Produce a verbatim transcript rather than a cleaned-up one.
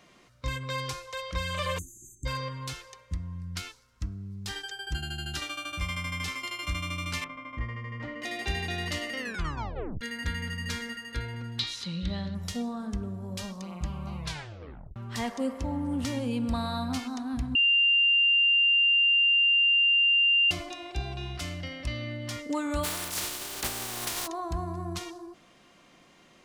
虽然花落，还会红蕊满，我若